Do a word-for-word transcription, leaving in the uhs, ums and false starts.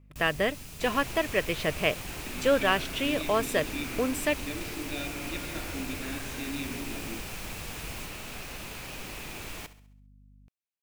दर चौहत्तर प्रतिशत है, जो राष्ट्रीय औसत उनसठ